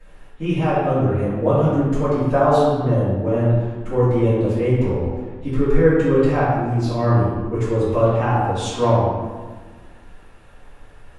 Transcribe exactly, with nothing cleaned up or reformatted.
He had under him one hundred twenty thousand men when, toward the end of April, he prepared to attack Lee's army, which was but half as strong.